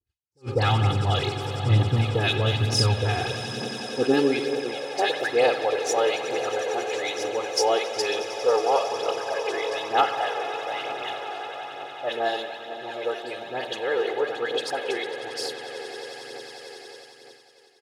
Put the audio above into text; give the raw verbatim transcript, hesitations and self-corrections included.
down on life and think that life is so bad. But then we, we kind of forget what it's like in other countries and what it's like to grow up in other countries and not have anything. And, and then, you know, like you mentioned earlier, we're, we're just country.